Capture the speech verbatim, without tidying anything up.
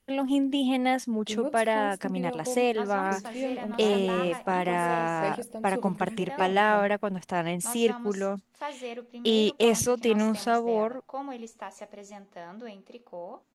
los indígenas Du mucho para nuggets caminar la fungerer godt. selva, Altså, vi er nossa eh, barra indígena. para, Welche dann para zur compartir Verfügung stehen. palabra cuando están en Nós círculo. vamos fazer o primeiro Y ponto eso que tiene nós un temos dela, sabor como ele está se apresentando em tricô.